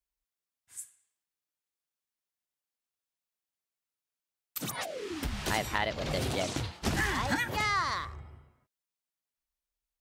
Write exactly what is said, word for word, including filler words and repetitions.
I've had it with this shit.